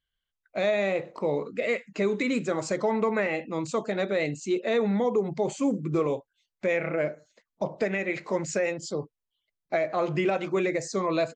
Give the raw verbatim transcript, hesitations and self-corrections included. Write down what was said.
Ecco, che, che utilizzano, secondo me, non so che ne pensi, è un modo un po' subdolo per ottenere il consenso, eh, al di là di quelle che sono le,